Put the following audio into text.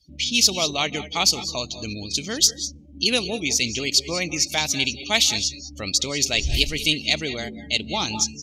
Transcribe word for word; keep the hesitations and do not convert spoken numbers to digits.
piece of a larger puzzle called the multiverse? Even movies enjoy exploring these fascinating questions, from stories like Everything Everywhere at Once